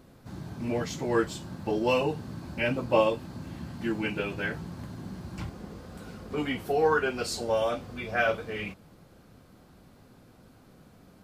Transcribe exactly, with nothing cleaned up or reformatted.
more storage below and above your window there. Moving forward in the salon, we have a